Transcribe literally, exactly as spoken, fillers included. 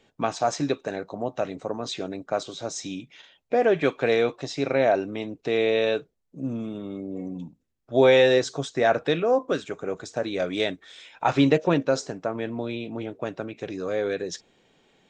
más fácil de obtener como tal información en casos así, pero yo creo que si realmente mm, puedes costeártelo, pues yo creo que estaría bien. A fin de cuentas, ten también muy, muy en cuenta, mi querido Ever,